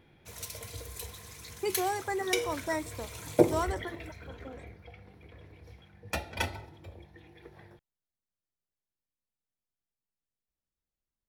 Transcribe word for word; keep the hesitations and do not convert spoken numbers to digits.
Sí, todo depende del contexto. Todo depende del contexto.